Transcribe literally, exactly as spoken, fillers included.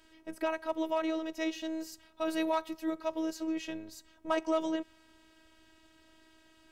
It's got a couple of audio limitations. Jose walked you through a couple of solutions. Mic level in